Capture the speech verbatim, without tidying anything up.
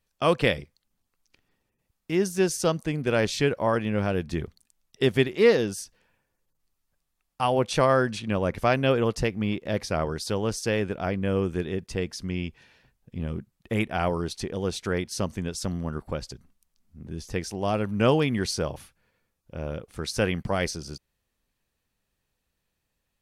Okay. Is this something that I should already know how to do? If it is, I will charge, you know, like if I know it'll take me X hours. So let's say that I know that it takes me, you know, eight hours to illustrate something that someone requested. This takes a lot of knowing yourself uh, for setting prices.